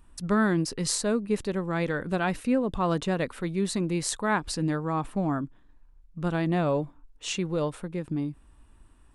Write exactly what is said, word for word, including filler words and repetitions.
Burns is so gifted a writer that I feel apologetic for using these scraps in their raw form, but I know she will forgive me.